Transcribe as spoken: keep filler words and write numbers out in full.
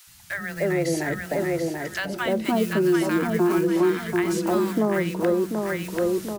A really, a really nice, nice, a really nice. That's my opinion. That's my opinion. I smell great, great, great.